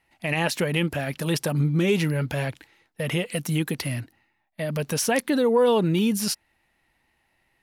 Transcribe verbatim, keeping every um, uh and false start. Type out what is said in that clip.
an asteroid impact, at least a major impact that hit at the Yucatan. Uh, but the secular world needs